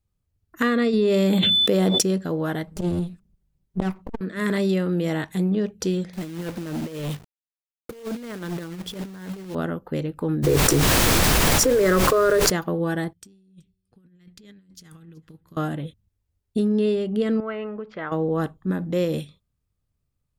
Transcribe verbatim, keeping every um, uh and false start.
An aye pe atye ka wot atir dok kun an aye myero anyuti lanyut maber kur neno dong kit ma awoto kwede i kom beti ci mito koro cako wot atir kun latin ocako lupo kore ingeye gin weng gucako wot maber.